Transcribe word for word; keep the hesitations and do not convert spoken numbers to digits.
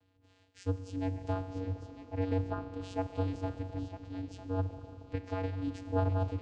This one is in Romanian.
Susține datele relevante și actualizate pentru clienților pe care nici nu